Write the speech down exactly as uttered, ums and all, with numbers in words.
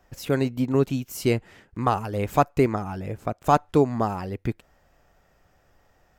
di notizie male, fatte male, fa- fatto male, più